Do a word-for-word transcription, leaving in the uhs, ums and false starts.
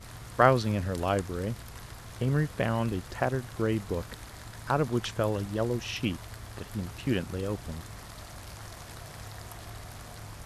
Browsing in her library, Amory found a tattered gray book, out of which fell a yellow sheet that he impudently opened.